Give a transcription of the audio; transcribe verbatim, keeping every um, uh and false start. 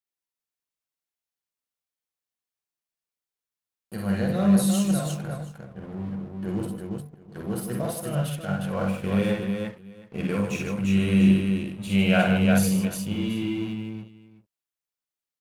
Evangelho não, não assisti não, cara. Eu, eu, eu, eu, eu gostei bastante, cara. Eu acho que é, ele é um tipo de, de anime assim, assim